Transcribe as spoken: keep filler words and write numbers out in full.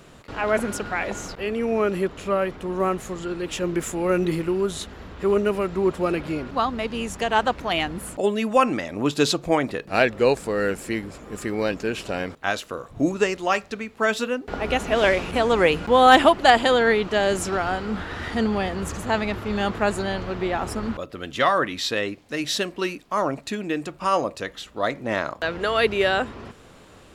I wasn't surprised. Anyone who tried to run for the election before and he lose, he will never do it one again. Well, maybe he's got other plans. Only one man was disappointed. I'd go for it if he if he went this time. As for who they'd like to be president? I guess Hillary. Hillary. Well, I hope that Hillary does run and wins, because having a female president would be awesome. But the majority say they simply aren't tuned into politics right now. I have no idea.